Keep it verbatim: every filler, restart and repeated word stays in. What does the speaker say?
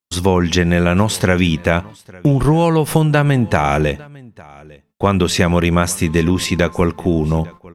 svolge nella nostra vita un ruolo fondamentale. Quando siamo rimasti delusi da qualcuno,